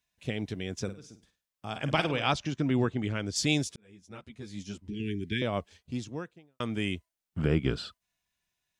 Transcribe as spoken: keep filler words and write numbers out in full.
came to me and said, listen, uh, and by the way, Oscar's going to be working behind the scenes today. It's not because he's just blowing the day off. He's working on the Vegas